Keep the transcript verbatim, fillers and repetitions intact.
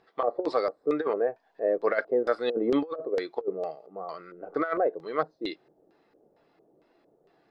まあ、捜査が進んでもね、えー、これは検察による陰謀だとかいう声も、まあ、なくならないと思いますし、